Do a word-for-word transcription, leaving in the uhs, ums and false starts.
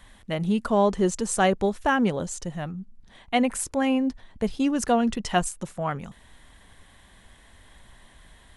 Then he called his disciple Famulus to him, and explained that he was going to test the formula.